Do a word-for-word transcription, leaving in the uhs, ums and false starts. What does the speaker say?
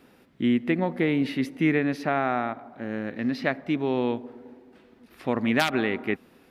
Y tengo que insistir en, esa, eh, en ese activo formidable que